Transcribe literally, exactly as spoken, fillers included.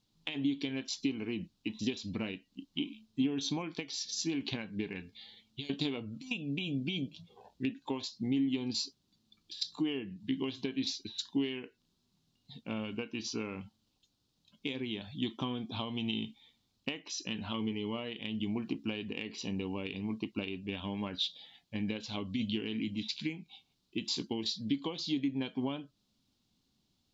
and you cannot still read. It's just bright. Your small text still cannot be read. You have to have a big, big, big, which costs millions squared, because that is square, uh, that is uh, area. You count how many x and how many y, and you multiply the x and the y and multiply it by how much, and that's how big your L E D screen it's supposed. Because you did not want